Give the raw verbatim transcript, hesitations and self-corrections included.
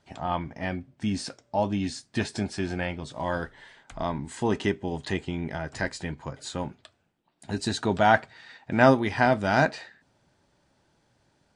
um, and these all these distances and angles are um, fully capable of taking uh, text input. So let's just go back, and now that we have that,